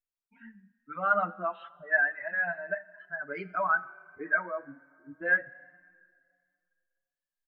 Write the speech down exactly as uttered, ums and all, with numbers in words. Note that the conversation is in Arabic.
بمعنى صح يعني انا لا، احنا بعيد قوي عنه، بعيد قوي قوي. ازاي؟